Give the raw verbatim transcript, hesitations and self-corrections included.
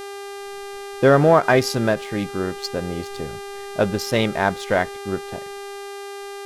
There are more isometry groups than these two, of the same abstract group type.